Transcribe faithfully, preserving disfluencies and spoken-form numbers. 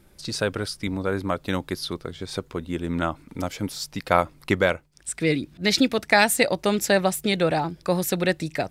Z Cypress týmu tady s Martinou Kicu, takže se podílím na, na všem, co se týká kyber. Skvělý. Dnešní podcast je o tom, co je vlastně DORA, koho se bude týkat.